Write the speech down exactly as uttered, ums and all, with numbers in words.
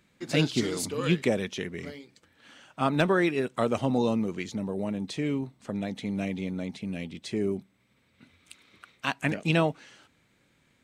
It's Thank you. You get it, J B. Right. Um, number eight are the Home Alone movies, number one and two from nineteen ninety and nineteen ninety-two. I, I, yeah. You know,